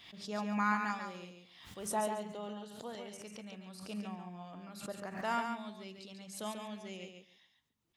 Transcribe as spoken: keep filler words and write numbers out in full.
energía humana, o de, pues, sabes, de todos los poderes que tenemos que no nos percatamos, de quiénes somos, de